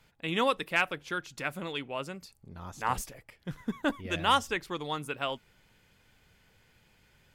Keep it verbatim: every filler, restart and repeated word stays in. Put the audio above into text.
And you know what the Catholic Church definitely wasn't? Gnostic. Gnostic. Yeah. The Gnostics were the ones that held